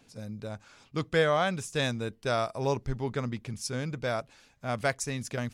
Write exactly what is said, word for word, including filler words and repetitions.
And uh, look, Bear, I understand that uh, a lot of people are going to be concerned about uh, vaccines going